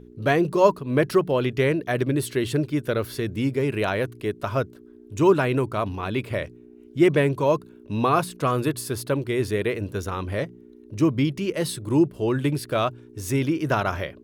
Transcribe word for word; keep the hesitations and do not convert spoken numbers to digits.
Bangkok metropolitan administration کی طرف سے دی گئی رعایت کے تحت جو لائنوں کا مالک ہے یہ بینکاک ماس ٹرانزٹ سسٹم کے زیر انتظام ہے جو B T S group holdings کا ذیلی ادارہ ہے.